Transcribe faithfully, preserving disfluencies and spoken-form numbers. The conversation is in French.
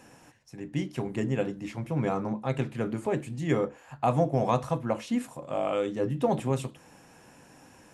C'est des pays qui ont gagné la Ligue des Champions, mais un nombre incalculable de fois. Et tu te dis, euh, avant qu'on rattrape leurs chiffres, euh, il y a du temps, tu vois, surtout.